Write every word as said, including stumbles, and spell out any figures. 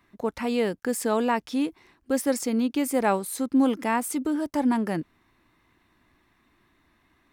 गथायो गोसोआव लाखि बोसोरसेनि गेजेराव सुत मुल गासिबो होथारनांगोन।